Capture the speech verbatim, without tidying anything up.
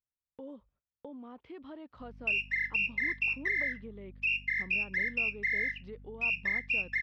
ओह, ओ माथे भरे खसल आ बहुत खून बहि गेलैक। हमरा नहि लगैत अछि जे ओ आब बाँचत।